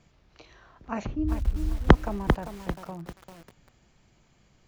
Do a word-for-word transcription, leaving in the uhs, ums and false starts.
афина пока мотоцикл